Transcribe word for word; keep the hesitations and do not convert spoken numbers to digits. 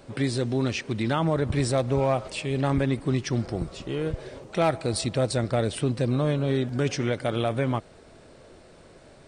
Repriză bună și cu Dinamo, repriza a doua și n-am venit cu niciun punct. Și e clar că în situația în care suntem noi, noi meciurile care le avem